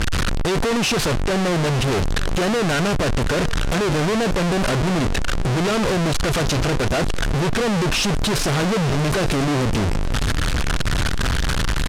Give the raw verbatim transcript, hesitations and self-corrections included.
एकोणीसशे सत्त्याण्णव मध्ये त्याने नाना पाटेकर आणि रवीना टंडन अभिनीत गुलाम ए मुस्तफा चित्रपटात विक्रम दीक्षितची सहाय्यक भूमिका केली होती.